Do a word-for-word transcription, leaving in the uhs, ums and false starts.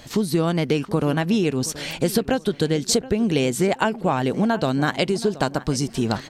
diffusione del coronavirus e soprattutto del ceppo inglese al quale una donna è risultata positiva.